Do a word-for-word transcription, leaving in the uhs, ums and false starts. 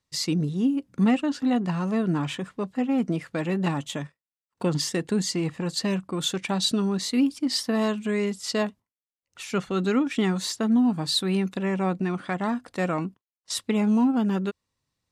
сім'ї ми розглядали в наших попередніх передачах. В Конституції про церкву в сучасному світі стверджується, що подружня установа своїм природним характером спрямована до